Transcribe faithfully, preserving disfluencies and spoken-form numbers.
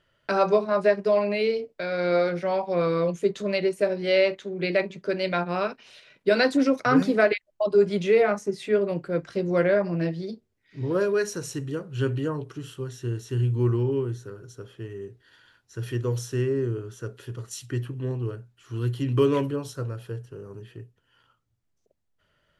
à avoir un verre dans le nez, euh, genre euh, on fait tourner les serviettes ou les lacs du Connemara. Il y en a toujours un qui Ouais, va aller demander au D J, hein, c'est sûr, donc euh, prévois-le à mon avis. ouais, ouais, ça c'est bien. J'aime bien en plus, ouais, c'est c'est rigolo et ça, ça fait, ça fait danser, euh, ça fait participer tout le monde, ouais. Je voudrais qu'il y ait une bonne ambiance à ma fête, euh, en effet.